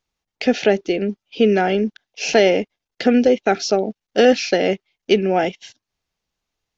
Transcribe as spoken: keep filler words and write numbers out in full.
cyffredin, hunain, lle, cymdeithasol, y lle, unwaith.